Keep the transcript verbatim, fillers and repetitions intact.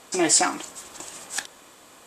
Nice sound.